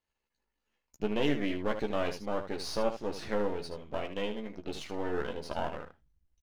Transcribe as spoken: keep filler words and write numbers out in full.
The Navy recognized Marcus' selfless heroism by naming the destroyer in his honor.